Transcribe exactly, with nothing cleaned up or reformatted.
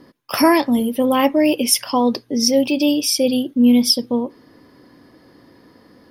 Currently, the library is called Zugdidi City Municipal.